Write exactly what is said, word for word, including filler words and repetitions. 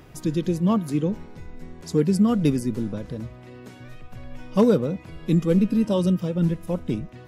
This digit is not zero, so it is not divisible by ten. However, in twenty-three thousand five hundred forty,